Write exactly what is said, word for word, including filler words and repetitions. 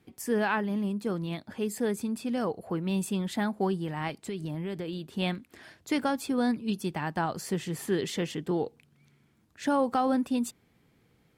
自二零零九年黑色星期六毁灭性山火以来最炎热的一天，最高气温预计达到四十四摄氏度。受高温天气